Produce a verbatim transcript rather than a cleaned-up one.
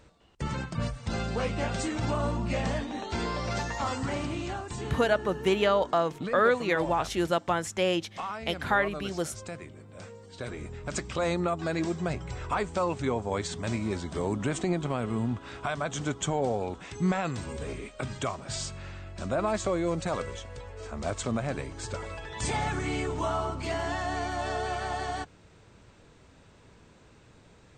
Wake up to Wogan on Radio two. Put up a video of Linda earlier while she was up on stage, I and Cardi B was steady, Linda. Steady. That's a claim not many would make. I fell for your voice many years ago. Drifting into my room, I imagined a tall, manly Adonis. And then I saw you on television. And that's when the headache started. Terry Wogan.